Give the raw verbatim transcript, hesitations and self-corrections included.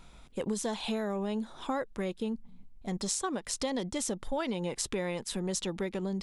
It was a harrowing, heartbreaking, and to some extent a disappointing experience for Mister Briggerland.